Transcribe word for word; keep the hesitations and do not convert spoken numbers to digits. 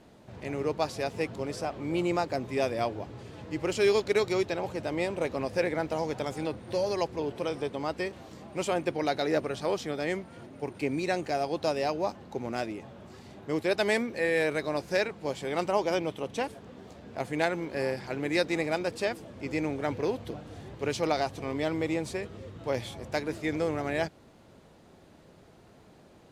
en Europa se hace con esa mínima cantidad de agua. Y por eso digo, creo que hoy tenemos que también reconocer el gran trabajo que están haciendo todos los productores de tomate, no solamente por la calidad, por el sabor, sino también porque miran cada gota de agua como nadie. Me gustaría también eh, reconocer pues, el gran trabajo que hacen nuestros chefs. Al final, eh, Almería tiene grandes chefs y tiene un gran producto. Por eso la gastronomía almeriense pues, está creciendo de una manera